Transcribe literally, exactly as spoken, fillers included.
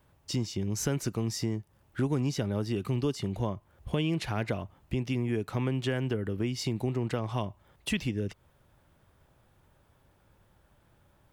进行三次更新。如果你想了解更多情况，欢迎查找并订阅 Common Gender 的微信公众账号。具体的